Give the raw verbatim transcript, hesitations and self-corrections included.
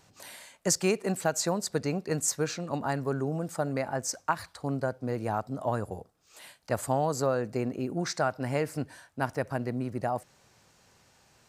Es geht inflationsbedingt inzwischen um ein Volumen von mehr als achthundert Milliarden Euro. Der Fonds soll den E U-Staaten helfen, nach der Pandemie wieder auf